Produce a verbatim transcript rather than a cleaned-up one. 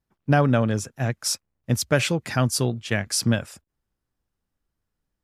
now known as X, and Special Counsel Jack Smith.